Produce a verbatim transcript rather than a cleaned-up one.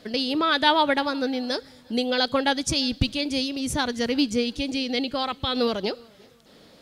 അതുകൊണ്ട് ഈ മാതാവ് അവിടെ വന്ന് നിന്ന് നിങ്ങളെ കൊണ്ട് അത് ചെയ്യിപ്പിക്കുകയും ചെയ്യും, ഈ സർജറി വിജയിക്കുകയും ചെയ്യുന്ന എനിക്ക് ഉറപ്പാന്ന് പറഞ്ഞു.